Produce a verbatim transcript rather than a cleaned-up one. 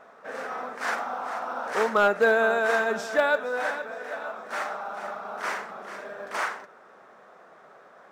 اومده شب